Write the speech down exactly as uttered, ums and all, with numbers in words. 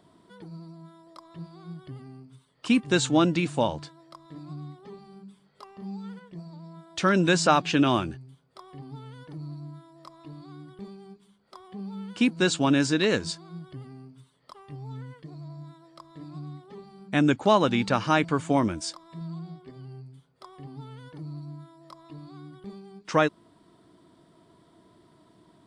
Keep this one default. Turn this option on. Keep this one as it is. And the quality to high performance. Try